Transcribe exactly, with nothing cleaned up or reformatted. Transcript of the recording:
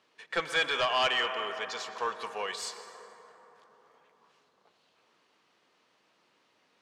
Comes into the audio booth and just records the voice.